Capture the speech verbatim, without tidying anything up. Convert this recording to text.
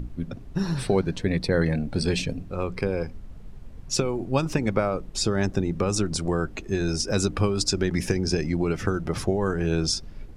for the Trinitarian position. Okay. So one thing about Sir Anthony Buzzard's work is, as opposed to maybe things that you would have heard before, is